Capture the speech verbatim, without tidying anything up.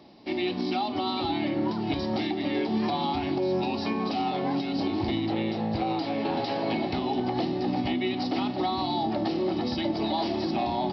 Maybe it's alright, 'cause maybe it's fine for some time just to be here tight. And no, maybe it's not wrong, 'cause it sings along the song.